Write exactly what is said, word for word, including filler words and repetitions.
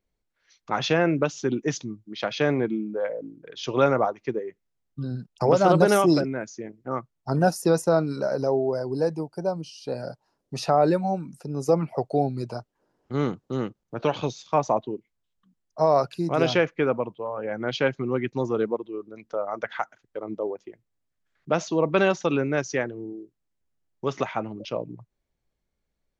عشان بس الاسم، مش عشان ال- الشغلانه بعد كده ايه. مم. هو انا بس عن ربنا يوفق نفسي، الناس يعني. اه. عن نفسي مثلا لو ولادي وكده مش مش هعلمهم في النظام الحكومي ده. امم امم هتروح خاص خاص على طول. اه اكيد وانا يعني. شايف كده برضو، اه يعني انا شايف من وجهة نظري برضو ان انت عندك حق في الكلام دوت يعني. بس وربنا ييسر للناس يعني و... ويصلح حالهم ان شاء الله.